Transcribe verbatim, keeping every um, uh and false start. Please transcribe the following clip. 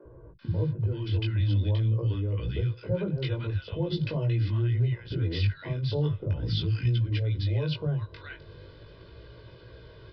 Most attorneys only do one or the other, but Kevin has Kevin almost has twenty-five years of experience on both sides, which means he has more practice.